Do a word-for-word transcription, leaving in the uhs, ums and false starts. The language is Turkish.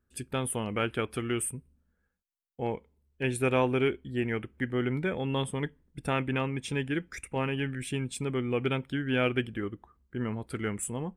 Bittikten sonra belki hatırlıyorsun. O ejderhaları yeniyorduk bir bölümde. Ondan sonra bir tane binanın içine girip kütüphane gibi bir şeyin içinde böyle labirent gibi bir yerde gidiyorduk. Bilmiyorum hatırlıyor musun ama.